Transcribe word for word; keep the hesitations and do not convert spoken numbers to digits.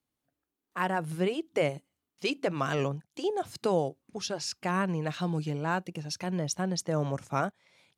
Άρα βρείτε, δείτε μάλλον τι είναι αυτό που σας κάνει να χαμογελάτε και σας κάνει να αισθάνεστε όμορφα